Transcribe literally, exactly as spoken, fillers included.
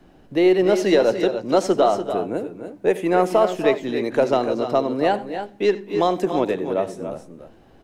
değeri nasıl yaratıp nasıl dağıttığını ve finansal sürekliliğini kazandığını tanımlayan bir mantık modelidir aslında.